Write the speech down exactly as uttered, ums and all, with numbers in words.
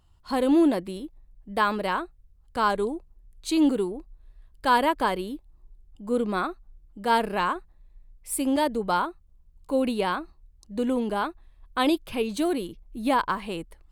हरमू नदी, दामरा, कारू, चिंगरू, काराकारी, गुरमा, गार्रा, सिंगादुबा, कोडिया, दुलुंगा आणि खैजोरी या आहेत.